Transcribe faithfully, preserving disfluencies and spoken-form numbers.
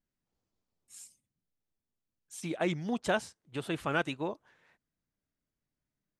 Sí, hay muchas, yo soy fanático.